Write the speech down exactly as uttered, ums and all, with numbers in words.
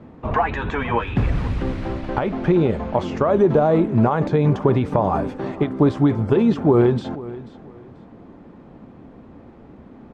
Operator to U A E. eight p m Australia Day nineteen twenty-five. It was with these words